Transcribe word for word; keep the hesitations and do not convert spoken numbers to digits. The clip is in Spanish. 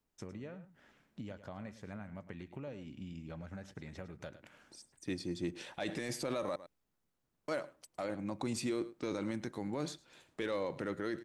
historia y acaban la historia en la misma película y, y digamos es una experiencia brutal. Sí, sí, sí. Ahí tenés toda la razón. Bueno, a ver, no coincido totalmente con vos, pero, pero creo que